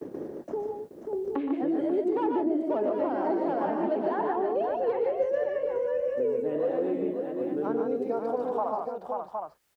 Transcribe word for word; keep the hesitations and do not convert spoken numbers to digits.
انا نيت خلاص خلاص